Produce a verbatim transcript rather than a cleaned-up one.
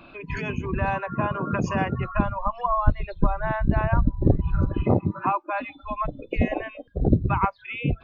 توێژ و لایەنەکان و کەسایەتیەکان و هەموو ئەوانەی لە توانایاندایە هاوکاری کۆمەک بگێنن بە عەفرین